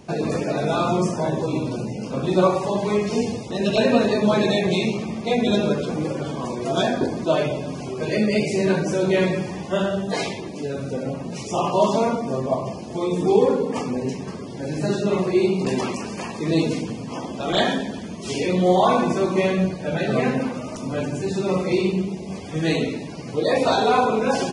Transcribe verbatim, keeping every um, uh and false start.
allowance four point two. W ضرب four point two لان غالبا الام واي ده جاي منين؟ جاي من الفيرتشوال تمام؟ طيب فالام اكس هنا بتساوي كام؟ ها؟ تسعتاشر فاصلة أربعة ما تنساش تضرب في ايه؟ اتنين تمام؟ الام واي بتساوي كام؟ تمانية ما تنساش تضرب في ايه؟ في مية والاف على